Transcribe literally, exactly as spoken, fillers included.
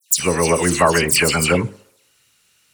over what we've already given them.